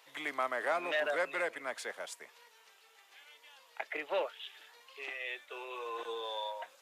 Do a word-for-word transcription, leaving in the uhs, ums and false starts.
έγκλημα μεγάλο που δεν μνήμη. πρέπει να ξεχαστεί. Ακριβώς. Και το